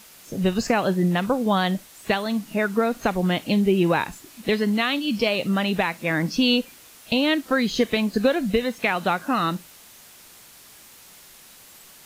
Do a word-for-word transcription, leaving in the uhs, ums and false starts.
Viviscal is the number one selling hair growth supplement in the U S. There's a ninety day money-back guarantee and free shipping, so go to Viviscal dot com